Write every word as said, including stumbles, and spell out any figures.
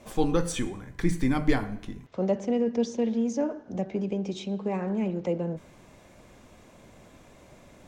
Fondazione Cristina Bianchi. Fondazione Dottor Sorriso da più di venticinque anni aiuta i bambini.